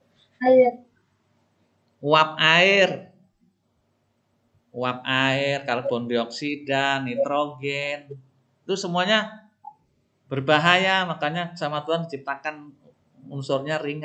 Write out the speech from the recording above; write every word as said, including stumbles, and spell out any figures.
Air. Uap air. Uap air, karbon dioksida, nitrogen. Itu semuanya berbahaya, makanya sama Tuhan diciptakan unsurnya ringan.